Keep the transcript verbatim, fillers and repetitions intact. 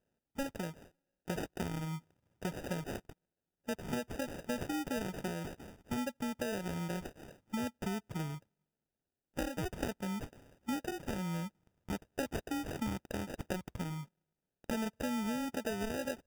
Connecting you to the world of